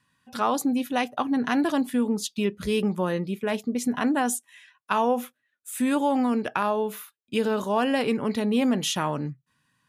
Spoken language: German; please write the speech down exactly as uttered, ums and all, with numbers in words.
draußen, die vielleicht auch einen anderen Führungsstil prägen wollen, die vielleicht ein bisschen anders auf Führung und auf ihre Rolle in Unternehmen schauen?